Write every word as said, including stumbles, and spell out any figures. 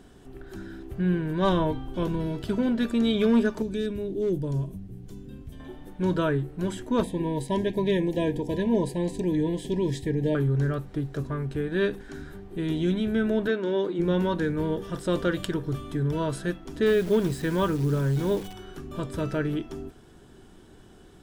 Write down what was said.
うん、まあ、あの、基本的によんひゃくゲームオーバーの台、もしくはそのさんびゃくゲーム台とかでもさんスルー、よんスルーしてる台を狙っていった関係で、えー、ユニメモでの今までの初当たり記録っていうのは設定後に迫るぐらいの初当たり